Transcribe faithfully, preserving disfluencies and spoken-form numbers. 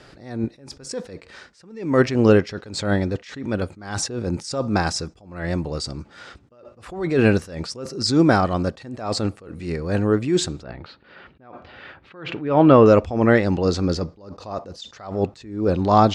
And in specific, some of the emerging literature concerning the treatment of massive and submassive pulmonary embolism. But before we get into things, let's zoom out on the ten thousand foot view and review some things. Now, first, we all know that a pulmonary embolism is a blood clot that's traveled to and lodged